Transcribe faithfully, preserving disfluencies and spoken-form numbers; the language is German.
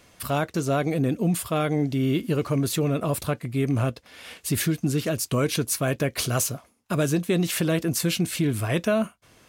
fragte, sagen in den Umfragen, die ihre Kommission in Auftrag gegeben hat, sie fühlten sich als Deutsche zweiter Klasse. Aber sind wir nicht vielleicht inzwischen viel weiter?